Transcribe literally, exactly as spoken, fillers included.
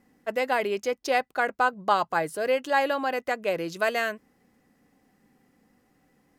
एकादे गाडयेचें चेंप काडपाक बापायचो रेट लायलो मरे त्या गॅरेजवाल्यान.